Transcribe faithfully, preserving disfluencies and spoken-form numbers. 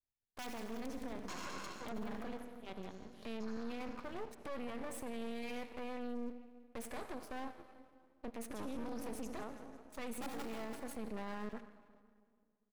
Para el lunes y para el martes. El miércoles, ¿qué haríamos? El miércoles podrías hacer el pescado, o sea, el pescado. Sí, no sé si está. O sea, y si podrías hacer la,